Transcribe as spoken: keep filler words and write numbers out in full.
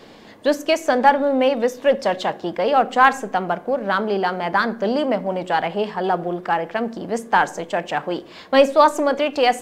जिसके संदर्भ में विस्तृत चर्चा की गई और चार सितंबर को रामलीला मैदान दिल्ली में होने जा रहे हल्ला बोल कार्यक्रम की विस्तार से चर्चा हुई। वहीं स्वास्थ्य मंत्री टी एस